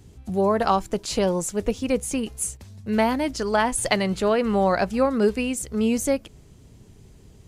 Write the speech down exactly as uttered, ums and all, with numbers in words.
Ward off the chills with the heated seats. Manage less and enjoy more of your movies, music,